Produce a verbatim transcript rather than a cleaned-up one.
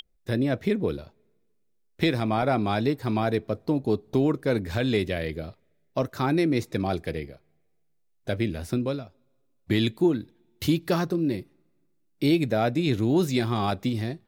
دھنیا پھر بولا، پھر ہمارا مالک ہمارے پتوں کو توڑ کر گھر لے جائے گا اور کھانے میں استعمال کرے گا۔ تبھی لہسن بولا، بالکل ٹھیک کہا تم نے، ایک دادی روز یہاں آتی ہیں